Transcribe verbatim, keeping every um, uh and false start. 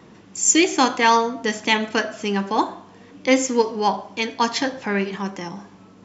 Swissotel The Stamford Singapore Eastwood Walk and Orchard Parade Hotel